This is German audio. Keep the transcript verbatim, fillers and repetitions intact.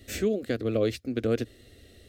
Führung ja beleuchten, bedeutet